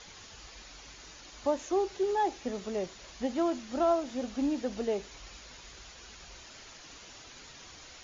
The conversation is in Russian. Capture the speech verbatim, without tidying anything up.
Пошел ты нахер, блядь. Доделать браузер, гнида, блядь.